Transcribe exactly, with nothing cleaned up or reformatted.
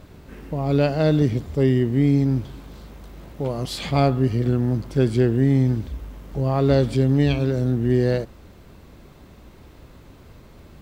وعلى آله الطيبين وأصحابه المنتجبين وعلى جميع الأنبياء